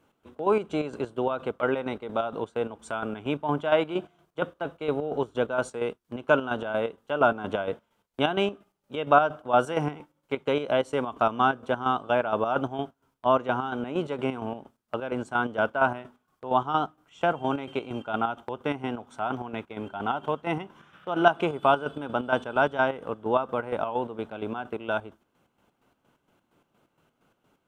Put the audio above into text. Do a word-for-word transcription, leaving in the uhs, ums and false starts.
कोई चीज़ इस दुआ के पढ़ लेने के बाद उसे नुकसान नहीं पहुंचाएगी जब तक कि वो उस जगह से निकल ना जाए, चला ना जाए। यानी ये बात वाज़े है कि कई ऐसे मकामात जहाँ गैर आबाद हों और जहाँ नई जगह हों, अगर इंसान जाता है तो वहाँ शर होने के इम्कानात होते हैं, नुकसान होने के इम्कानात होते हैं। तो अल्लाह की हिफाजत में बंदा चला जाए और दुआ पढ़े, आऊज़ु बिकलिमातिल्लाहि